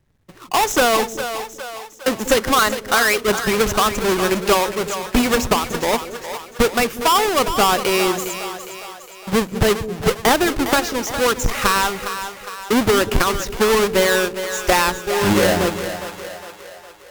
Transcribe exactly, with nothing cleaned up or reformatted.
Also, also, also, it's like, come on, all right, let's be responsible. You're an adult. Let's be responsible. But my follow-up thought is, the, like, the other professional sports have Uber accounts for their staff. Yeah. Like,